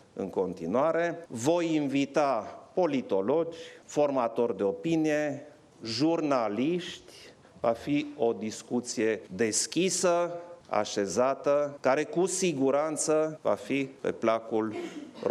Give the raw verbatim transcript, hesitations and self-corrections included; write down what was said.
în continuare. Voi invita politologi, formatori de opinie, jurnaliști. Va fi o discuție deschisă, așezată, care cu siguranță va fi pe placul